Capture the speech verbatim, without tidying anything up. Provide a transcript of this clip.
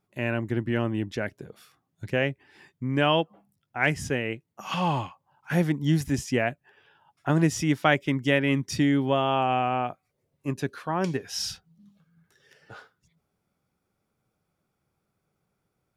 and I'm going to be on the objective. Okay. Nope. I say, oh, I haven't used this yet. I'm going to see if I can get into, uh, into Crondis.